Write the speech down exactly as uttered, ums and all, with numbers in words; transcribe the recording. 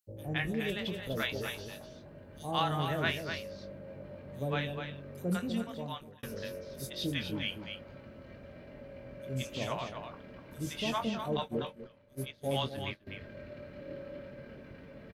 and real estate prices are on rise, while consumer confidence is still weak. In short, the short-term outlook is positive.